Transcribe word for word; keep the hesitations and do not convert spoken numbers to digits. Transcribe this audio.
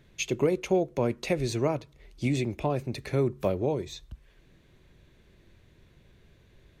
A great talk by Tevis Rad, Using Python to Code by Voice.